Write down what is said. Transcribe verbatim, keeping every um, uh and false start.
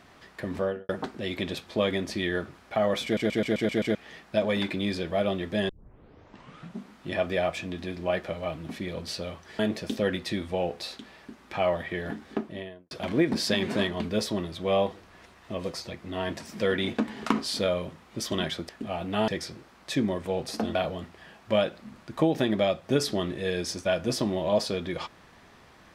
converter that you can just plug into your power strip. That way you can use it right on your bench. You have the option to do LiPo out in the field. So nine to thirty-two volts power here, and I believe the same thing on this one as well. It looks like nine to thirty. So this one actually uh, nine takes two more volts than that one. But the cool thing about this one is is that this one will also do